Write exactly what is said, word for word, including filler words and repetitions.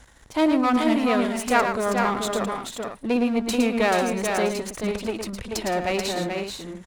Turning on her heel, the stout girl marched off, leaving the two girls in a state of complete perturbation.